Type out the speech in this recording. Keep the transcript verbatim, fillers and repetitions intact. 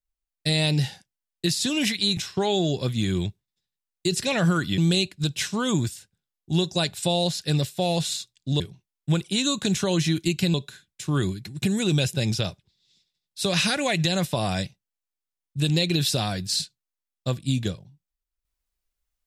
And as soon as you eat control of you, it's going to hurt you. Make the truth look like false and the false look. When ego controls you, it can look true. It can really mess things up. So how to identify the negative sides of ego?